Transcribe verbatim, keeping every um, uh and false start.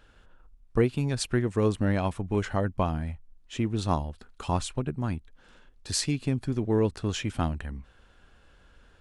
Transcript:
Breaking a sprig of rosemary off a bush hard by, she resolved, cost what it might, to seek him through the world till she found him.